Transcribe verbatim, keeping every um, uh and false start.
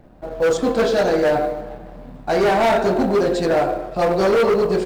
oo isku tashanaya ayaa haatan ku guda jira hawlgallo lagu